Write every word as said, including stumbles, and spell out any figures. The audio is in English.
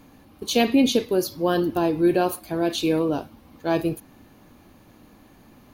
The championship was won by Rudolf Caracciola, driving